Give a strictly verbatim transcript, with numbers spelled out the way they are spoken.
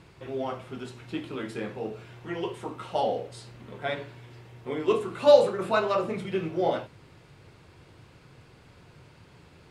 we want for this particular example, we're going to look for calls, okay? And when we look for calls, we're going to find a lot of things we didn't want.